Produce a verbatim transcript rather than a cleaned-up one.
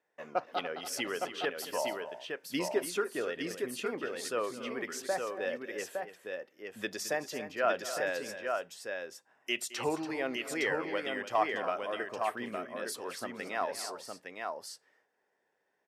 And you know, you see where the chips fall. You see where the chips These get circulated. These get chambers. So you would expect that if the dissenting judge says it's totally unclear whether you're talking about Article three mootness or something else, or something else.